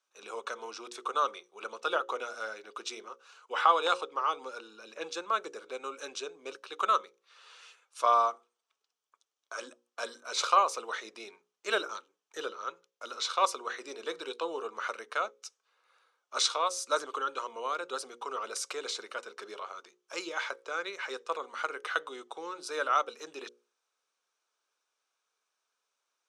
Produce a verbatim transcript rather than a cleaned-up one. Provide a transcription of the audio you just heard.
اللي هو كان موجود في كونامي، ولما طلع كونا... كوجيما وحاول ياخذ معاه الانجن ما قدر لانه الانجن ملك لكونامي. ف الاشخاص الوحيدين الى الان الى الان الاشخاص الوحيدين اللي يقدروا يطوروا المحركات اشخاص لازم يكون عندهم موارد ولازم يكونوا على سكيل الشركات الكبيره هذه. اي احد تاني حيضطر المحرك حقه يكون زي العاب الاندي